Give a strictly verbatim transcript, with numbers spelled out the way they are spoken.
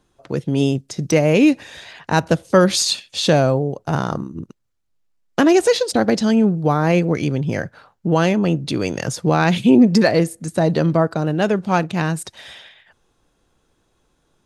with me today at the first show. Um, and I guess I should start by telling you why we're even here. Why am I doing this? Why did I decide to embark on another podcast?